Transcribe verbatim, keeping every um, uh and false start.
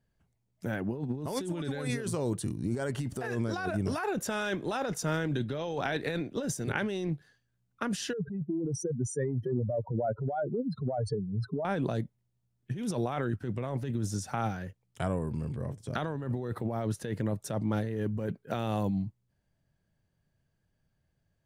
Right, we'll, we'll only see twenty-one years old too. You got to keep that. A lot of, you know. lot of time, a lot of time to go. I and listen. I mean, I'm sure people would have said the same thing about Kawhi. Kawhi, what was Kawhi taking? Was Kawhi like he was a lottery pick, but I don't think it was as high. I don't remember off the top. I don't remember where Kawhi was taken off the top of my head, but um,